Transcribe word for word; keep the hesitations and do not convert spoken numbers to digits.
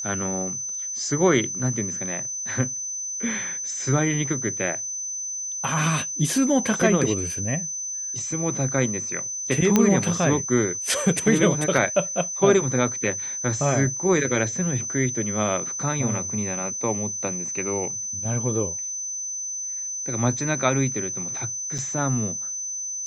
あの、すごい、なんていうんですかね。座りにくくて、ああ、椅子も高いってこ背の低とですね。椅子も高いんですよ。で、テーブルトイレもすも高い。ごく、そう、トテーブイレも高い。ルも高い。トイレはい。も高くて、あ、はい。すっごいだから背の低い人には不寛容なうん。国だなとは思ったんですけど、なるほど。だから街中歩いてるともうたくさんもう